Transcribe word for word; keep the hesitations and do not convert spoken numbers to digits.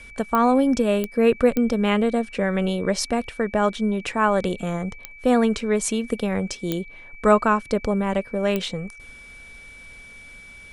The following day, Great Britain demanded of Germany respect for Belgian neutrality and, failing to receive the guarantee, broke off diplomatic relations.